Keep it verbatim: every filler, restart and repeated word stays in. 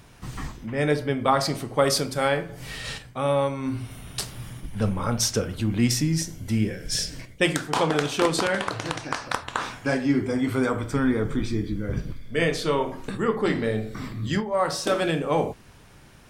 Man has been boxing for quite some time. Um, the monster, Ulysses Diaz. Thank you for coming to the show, sir. Thank you. Thank you for the opportunity. I appreciate you guys. Man, so real quick, man, you are seven and oh.